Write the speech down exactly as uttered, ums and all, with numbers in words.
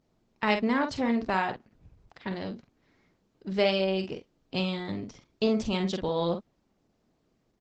I've now turned that kind of vague and intangible